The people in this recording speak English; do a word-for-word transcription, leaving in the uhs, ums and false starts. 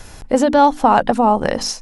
Isabelle thought of all this.